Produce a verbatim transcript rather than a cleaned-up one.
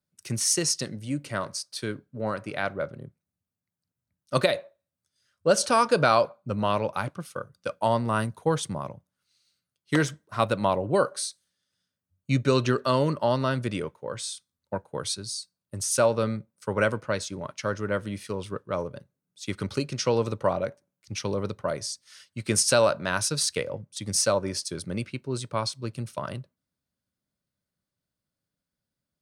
consistent view counts to warrant the ad revenue. Okay, let's talk about the model I prefer, the online course model. Here's how that model works. You build your own online video course or courses and sell them for whatever price you want. Charge whatever you feel is re- relevant. So you have complete control over the product, control over the price. You can sell at massive scale. So you can sell these to as many people as you possibly can find.